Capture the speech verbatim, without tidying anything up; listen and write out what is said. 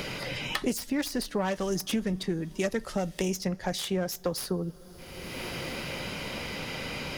Its fiercest rival is Juventude, the other club based in Caxias do Sul.